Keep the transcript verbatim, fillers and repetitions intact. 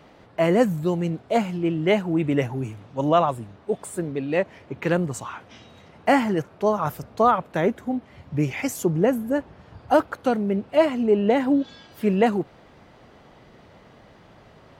ألذ من أهل اللهو بلهوهم. والله العظيم أقسم بالله الكلام ده صح. أهل الطاعة في الطاعة بتاعتهم بيحسوا بلذة أكتر من أهل اللهو في اللهو.